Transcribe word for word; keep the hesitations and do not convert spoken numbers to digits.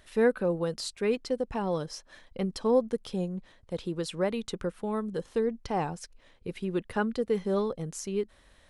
Ferko went straight to the palace and told the king that he was ready to perform the third task if he would come to the hill and see it.